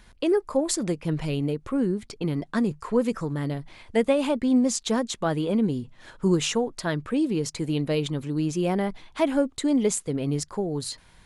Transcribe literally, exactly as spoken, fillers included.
In the course of the campaign, they proved in an unequivocal manner that they had been misjudged by the enemy, who a short time previous to the invasion of Louisiana had hoped to enlist them in his cause.